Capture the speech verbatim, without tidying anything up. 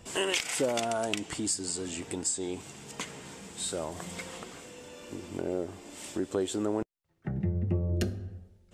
and it's uh, in pieces, as you can see. So they're replacing the window.